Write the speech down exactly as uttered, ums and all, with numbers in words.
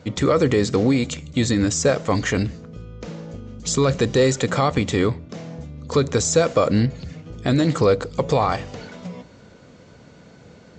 to other days of the week using the Set function. Select the days to copy to, click the Set button, and then click Apply.